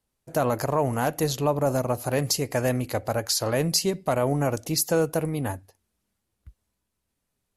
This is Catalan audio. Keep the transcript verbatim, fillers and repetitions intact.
Un catàleg raonat és l'obra de referència acadèmica per excel·lència per a un artista determinat.